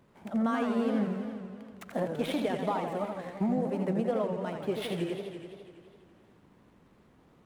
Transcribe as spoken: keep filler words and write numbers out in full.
My uh, PhD advisor moved in the middle of my PhD